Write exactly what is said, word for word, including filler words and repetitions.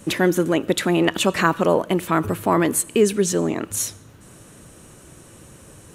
in terms of the link between natural capital and farm performance is resilience.